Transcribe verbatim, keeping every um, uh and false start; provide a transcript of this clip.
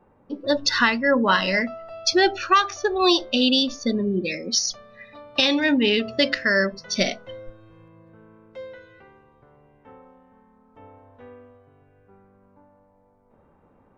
of tiger wire to approximately eighty centimeters and removed the curved tip.